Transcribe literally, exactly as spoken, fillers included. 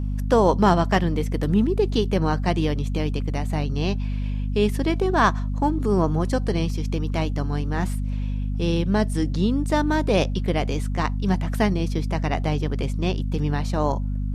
とまあわかるんですけど、耳で聞いてもわかるようにしておいてくださいね。えー、それでは本文をもうちょっと練習してみたいと思います。えー、まず銀座までいくらですか？今たくさん練習したから大丈夫ですね。行ってみましょう。